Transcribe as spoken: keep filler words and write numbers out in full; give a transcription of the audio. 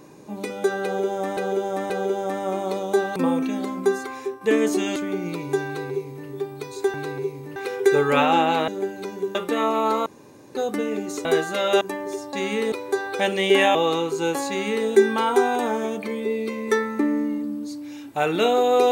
Mountains, desert trees, the rise of dark, the base of steel, and the owls that see in my dreams. I love